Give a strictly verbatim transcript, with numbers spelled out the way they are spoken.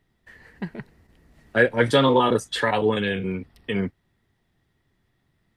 I, I've done a lot of traveling in in